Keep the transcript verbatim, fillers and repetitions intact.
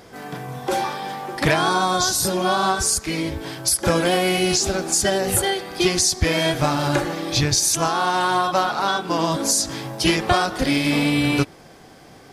Krásu lásky, z ktorej srdce ti spieva, že sláva a moc ti patrí.